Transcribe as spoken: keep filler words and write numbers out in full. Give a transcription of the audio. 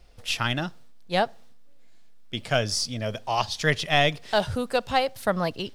China. Yep. Because, you know, the ostrich egg. A hookah pipe from like eight